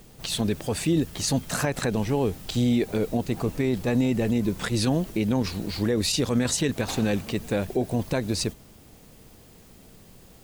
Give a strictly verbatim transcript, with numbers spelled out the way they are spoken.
qui sont des profils qui sont très très dangereux, qui euh, ont écopé d'années et d'années de prison. Et donc je, je voulais aussi remercier le personnel qui est euh, au contact de ces